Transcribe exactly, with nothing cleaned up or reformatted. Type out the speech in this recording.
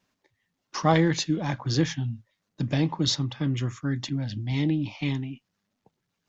Prior to acquisition, the bank was sometimes referred to as Manny Hanny.